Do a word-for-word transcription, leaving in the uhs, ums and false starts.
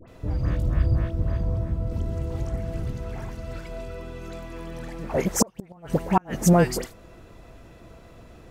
It's one of the planet's most